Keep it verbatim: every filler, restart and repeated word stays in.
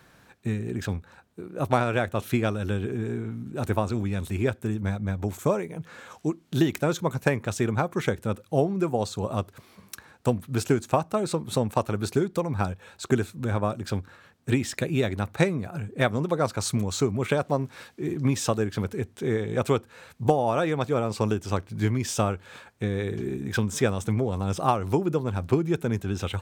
eh, liksom, att man har räknat fel eller eh, att det fanns oegentligheter med, med bokföringen. Och liknande skulle man kan tänka sig i de här projekten, att om det var så att de beslutsfattare som, som fattade beslut om de här skulle behöva liksom riska egna pengar, även om det var ganska små summor. Så att man missade liksom ett, ett eh, jag tror att bara genom att göra en sån liten sak, du missar eh, liksom senaste månadens arvode om den här budgeten inte visar sig